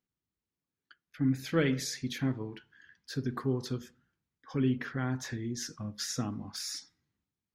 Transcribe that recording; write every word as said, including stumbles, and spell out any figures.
From Thrace he travelled to the court of Polycrates of Samos.